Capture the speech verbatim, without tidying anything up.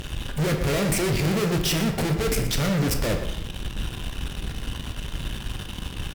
या फळांचे हिरवे गुच्छ खूपच छान दिसतात.